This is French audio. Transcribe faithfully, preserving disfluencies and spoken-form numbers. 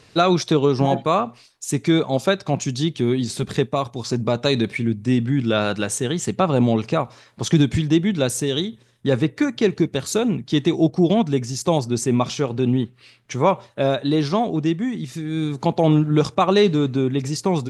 Là où je te rejoins Ouais. pas, c'est que en fait, quand tu dis qu'il se prépare pour cette bataille depuis le début de la, de la série, c'est pas vraiment le cas. Parce que depuis le début de la série, il y avait que quelques personnes qui étaient au courant de l'existence de ces marcheurs de nuit. Tu vois, Euh, les gens au début, ils f- quand on leur parlait de, de l'existence de